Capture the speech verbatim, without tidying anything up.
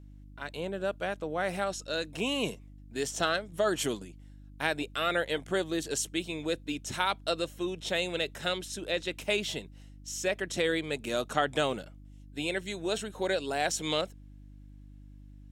I ended up at the White House again, this time virtually. I had the honor and privilege of speaking with the top of the food chain when it comes to education, Secretary Miguel Cardona. The interview was recorded last month